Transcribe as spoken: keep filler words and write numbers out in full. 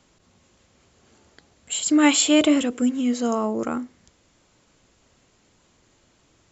седьмая серия рабыня изаура